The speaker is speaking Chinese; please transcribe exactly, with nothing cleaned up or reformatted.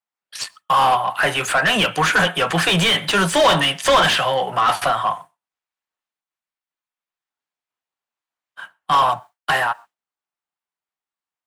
哦，哎，就反正也不是也不费劲，就是做那做的时候麻烦哈。啊，哎呀，